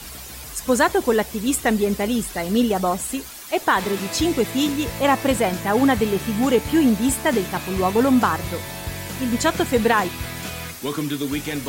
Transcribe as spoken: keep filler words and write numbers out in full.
Sposato con l'attivista ambientalista Emilia Bossi, è padre di cinque figli e rappresenta una delle figure più in vista del capoluogo lombardo. Il diciotto febbraio